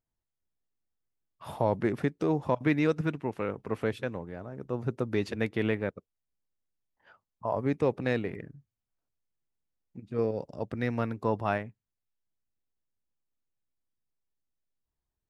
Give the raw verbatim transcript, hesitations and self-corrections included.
Hobby फिर तो hobby नहीं हो तो फिर प्रोफेशन हो गया ना, कि तो फिर तो बेचने के लिए कर। हॉबी तो अपने लिए, जो अपने मन को भाए।